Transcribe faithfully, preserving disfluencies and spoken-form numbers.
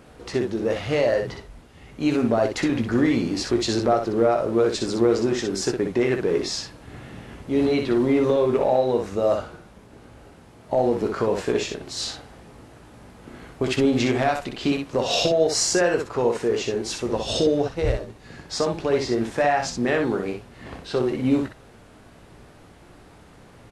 to the head, even by two degrees, which is about the which is the resolution of the S I P C database, you need to reload all of the all of the coefficients, which means you have to keep the whole set of coefficients for the whole head someplace in fast memory so that you